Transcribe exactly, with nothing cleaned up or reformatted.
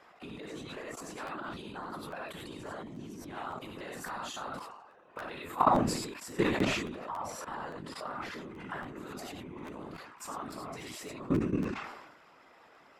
die letztes Jahr nach China, soweit dieser in diesem Jahr in der S K statt. Bei den Frauen sieht es sehr schön aus, alle zwei Stunden einundvierzig Minuten und zweiundzwanzig Sekunden.